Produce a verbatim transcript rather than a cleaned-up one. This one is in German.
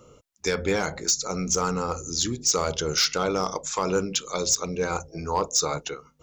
Der Berg ist an seiner Südseite steiler abfallend als an der Nordseite.